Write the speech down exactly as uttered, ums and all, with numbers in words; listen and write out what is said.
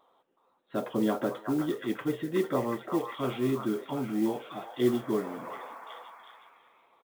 Sa première patrouille est précédée par un court trajet de Hambourg à Heligoland.